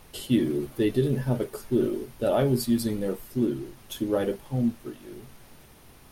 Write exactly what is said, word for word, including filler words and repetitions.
Q. They didn't have a clue that I was using their flue to write a poem for you.